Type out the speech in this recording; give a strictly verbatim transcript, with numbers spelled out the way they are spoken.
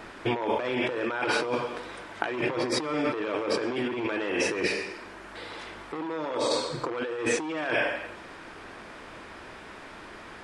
veinte de marzo, a disposición de los doce mil brinkmanenses. Hemos, como les decía,